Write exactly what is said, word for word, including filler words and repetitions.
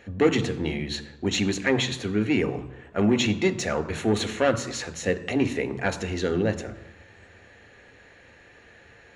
a budget of news which he was anxious to reveal, and which he did tell before Sir Francis had said anything as to his own letter.